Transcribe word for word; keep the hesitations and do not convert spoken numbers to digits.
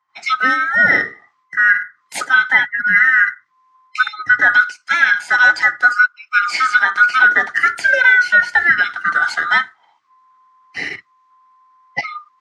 自分を使いたいのにピンクができて、それをチャット ジーピーティー に指示ができるんだと、口で練習した方がいいってことですよね。